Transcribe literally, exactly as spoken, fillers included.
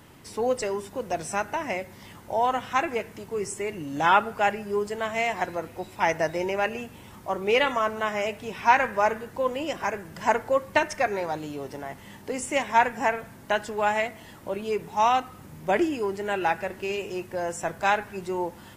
सोच है उसको दर्शाता है और हर व्यक्ति को इससे लाभकारी योजना है, हर वर्ग को फायदा देने वाली। और मेरा मानना है कि हर वर्ग को नहीं, हर घर को टच करने वाली योजना है। तो इससे हर घर टच हुआ है और ये बहुत बड़ी योजना ला करके एक सरकार की जो